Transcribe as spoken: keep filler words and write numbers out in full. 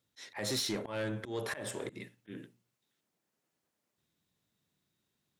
还是喜欢多探索一点。嗯。